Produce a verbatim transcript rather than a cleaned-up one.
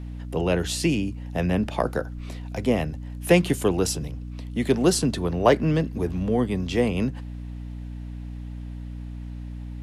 the letter C, and then Parker. Again, thank you for listening. You can listen to Enlightenment with Morgan Jane